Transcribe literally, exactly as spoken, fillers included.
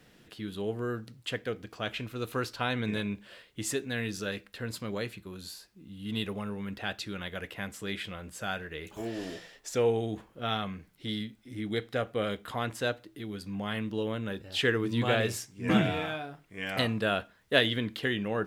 He was over, checked out the collection for the first time, and yeah. then he's sitting there and he's like, turns to my wife, he goes, you need a Wonder Woman tattoo, and I got a cancellation on Saturday. Oh. So um, he he whipped up a concept. It was mind-blowing. I yeah. shared it with you Money. guys. Yeah. Uh, yeah. yeah. And uh, yeah, even Carrie Nord